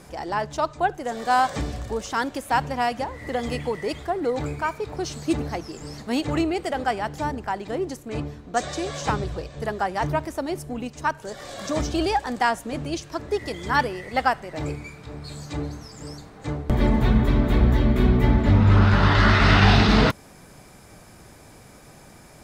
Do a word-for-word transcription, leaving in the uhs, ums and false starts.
गया। लाल चौक पर तिरंगा को शान के साथ लहराया गया। तिरंगे को देखकर लोग काफी खुश भी दिखाई दिए। वहीं उड़ी में तिरंगा यात्रा निकाली गई, जिसमें बच्चे शामिल हुए। तिरंगा यात्रा के समय स्कूली छात्र जोशीले अंदाज में देशभक्ति के नारे लगाते रहे।